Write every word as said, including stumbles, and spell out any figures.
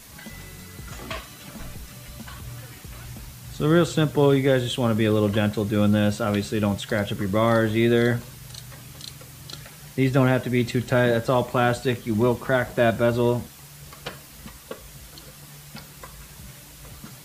So real simple, you guys just want to be a little gentle doing this. Obviously don't scratch up your bars either. These don't have to be too tight, that's all plastic. You will crack that bezel.